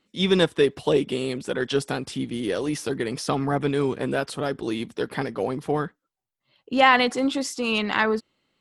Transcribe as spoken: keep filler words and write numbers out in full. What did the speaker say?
even if they play games that are just on T V, at least they're getting some revenue, and that's what I believe they're kind of going for. Yeah, and it's interesting. I was